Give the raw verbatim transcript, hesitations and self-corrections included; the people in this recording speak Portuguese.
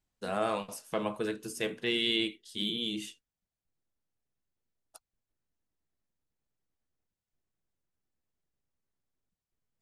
Não, se foi uma coisa que tu sempre quis.